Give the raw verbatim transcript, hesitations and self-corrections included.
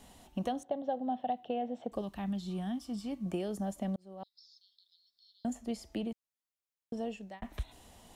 Então, se temos alguma fraqueza, se colocarmos diante de Deus, nós temos o auxílio do Espírito nos ajudar